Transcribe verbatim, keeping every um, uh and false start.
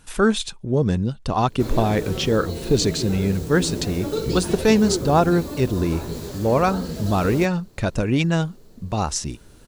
First woman to occupy a chair of physics in a university was the famous daughter of Italy, Laura Maria Caterina Bassi.